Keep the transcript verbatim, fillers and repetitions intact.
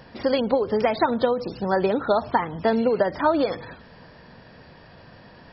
司令部则在上周举行了联合反登陆的操演。